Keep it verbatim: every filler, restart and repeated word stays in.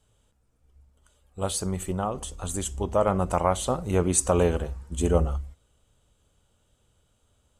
Les semifinals es disputaren a Terrassa i a Vistalegre, Girona.